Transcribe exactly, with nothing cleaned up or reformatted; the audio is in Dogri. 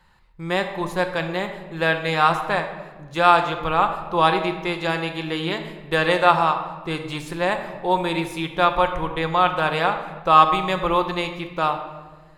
में कुसै कन्नै लड़ने आस्तै ज्हाजै परा तोआरी दित्ते जाने गी लेइयै डरे दा हा ते जिसलै ओह् मेरी सीटा पर ठुड्डे मारदा रेहा तां बी में बरोध नेईं कीता।